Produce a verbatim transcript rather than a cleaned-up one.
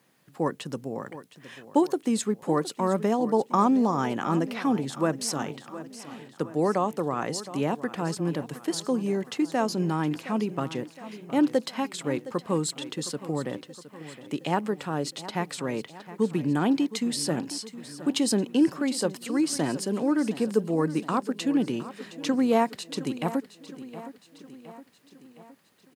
report to the board. Both of these reports are available online on the county's website. The board authorized the advertisement of the fiscal year two thousand nine county budget and the tax rate proposed to support it. The advertised tax rate will be ninety-two cents, which is an increase of three cents in order to give the board the opportunity to react to the ever